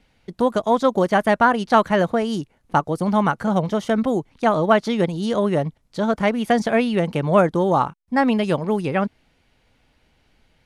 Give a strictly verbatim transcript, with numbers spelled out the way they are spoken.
多个欧洲国家在巴黎召开了会议，法国总统马克宏就宣布要额外支援一亿欧元，折合台币三十二亿元给摩尔多瓦。难民的涌入也让